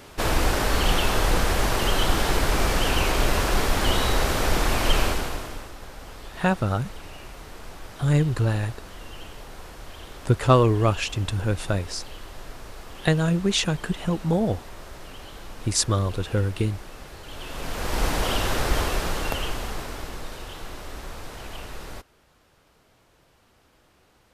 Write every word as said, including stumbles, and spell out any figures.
Have I? I am glad. The colour rushed into her face. And I wish I could help more. He smiled at her again.